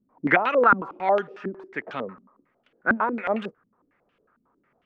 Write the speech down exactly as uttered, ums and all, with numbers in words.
God allows hardships to come. I'm, I'm just